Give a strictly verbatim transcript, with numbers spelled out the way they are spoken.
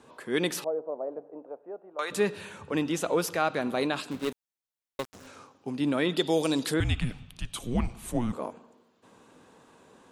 Königshäuser, weil das interessiert die Leute. Und in dieser Ausgabe an Weihnachten geht es um die neugeborenen Könige, die Thronfolger.